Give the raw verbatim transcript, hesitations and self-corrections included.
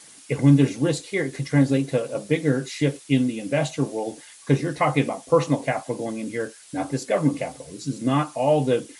And when there's risk here, it could translate to a bigger shift in the investor world, because you're talking about personal capital going in here, not this government capital. This is not all the